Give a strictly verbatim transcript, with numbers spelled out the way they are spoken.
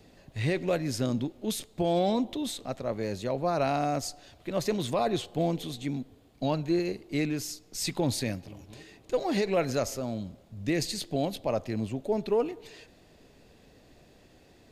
regularizando os pontos através de alvarás, porque nós temos vários pontos de onde eles se concentram. Então, a regularização destes pontos, para termos o controle,